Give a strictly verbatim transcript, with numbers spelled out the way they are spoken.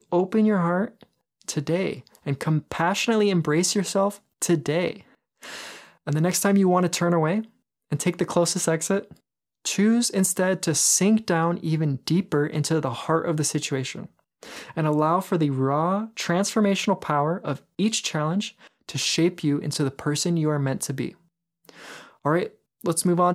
open your heart today and compassionately embrace yourself today. And the next time you want to turn away and take the closest exit, choose instead to sink down even deeper into the heart of the situation and allow for the raw, transformational power of each challenge to shape you into the person you are meant to be. All right, let's move on